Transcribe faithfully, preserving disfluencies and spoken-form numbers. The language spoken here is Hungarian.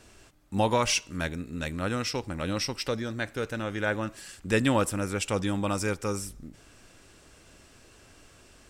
magas, meg, meg nagyon sok, meg nagyon sok stadiont megtöltene a világon, de egy nyolcvanezeres stadionban azért az